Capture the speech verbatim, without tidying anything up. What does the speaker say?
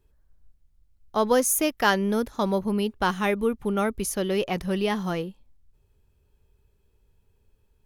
অৱশ্যে কান্নোদ সমভূমিত পাহাৰবোৰ পুনৰ পিছলৈ এঢলীয়া হয়।